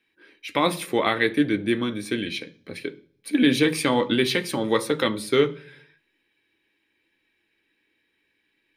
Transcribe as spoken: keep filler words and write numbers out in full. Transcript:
Je pense qu'il faut arrêter de démoniser l'échec. Parce que, tu sais, l'échec, si on, l'échec, si on voit ça comme ça,